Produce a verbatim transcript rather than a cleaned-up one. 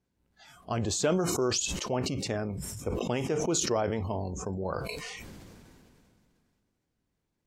On December first, twenty ten, the plaintiff was driving home from work.